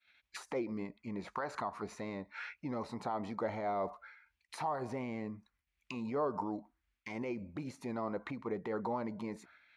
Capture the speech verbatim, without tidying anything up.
statement in his press conference saying, you know, sometimes you could have Tarzan in your group and they beasting on the people that they're going against.